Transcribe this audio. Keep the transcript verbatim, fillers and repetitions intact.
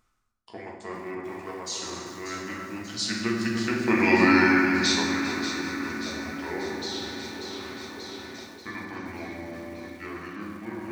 como tal de programación. Lo, de, lo que sí practiqué fue lo de desarrollo de computadores. Pero pues no, ya de recuerdo.